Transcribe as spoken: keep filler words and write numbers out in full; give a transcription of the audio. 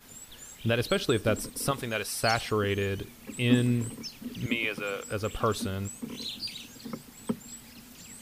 That especially if that's something that is saturated in me as a as a person.